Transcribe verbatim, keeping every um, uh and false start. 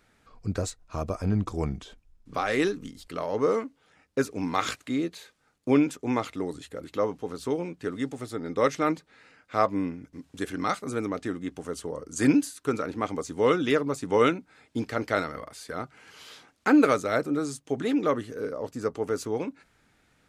Und das habe einen Grund. Weil, wie ich glaube, es um Macht geht und um Machtlosigkeit. Ich glaube, Professoren, Theologieprofessoren in Deutschland haben sehr viel Macht. Also wenn sie mal Theologieprofessor sind, können sie eigentlich machen, was sie wollen, lehren, was sie wollen. Ihnen kann keiner mehr was. Ja. Andererseits, und das ist das Problem, glaube ich, auch dieser Professoren,